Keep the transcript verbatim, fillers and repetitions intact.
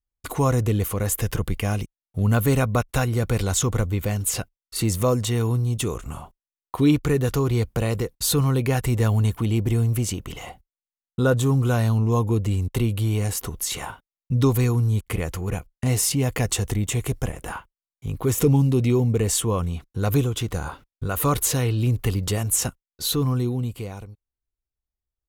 Il cuore delle foreste tropicali, una vera battaglia per la sopravvivenza, si svolge ogni giorno. Qui predatori e prede sono legati da un equilibrio invisibile. La giungla è un luogo di intrighi e astuzia, dove ogni creatura è sia cacciatrice che preda. In questo mondo di ombre e suoni, la velocità, la forza e l'intelligenza sono le uniche armi.